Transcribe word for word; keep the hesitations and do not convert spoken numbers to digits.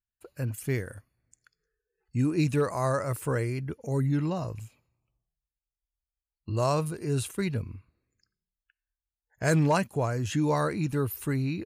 and fear. You either are afraid or you love. Love is freedom. And likewise, you are either free